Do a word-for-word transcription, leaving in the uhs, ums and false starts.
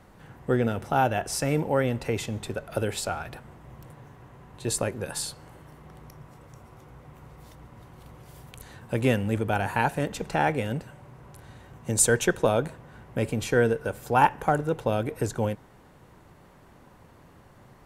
We're going to apply that same orientation to the other side, just like this. Again, leave about a half inch of tag end, insert your plug, making sure that the flat part of the plug is going